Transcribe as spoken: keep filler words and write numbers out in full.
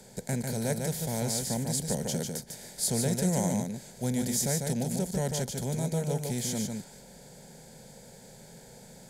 and collect the files from this project. So later on, when you decide to move the project to another location